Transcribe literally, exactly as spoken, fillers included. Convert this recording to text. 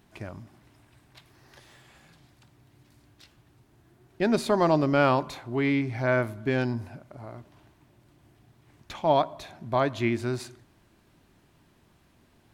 him. In the Sermon on the Mount, we have been uh, taught by Jesus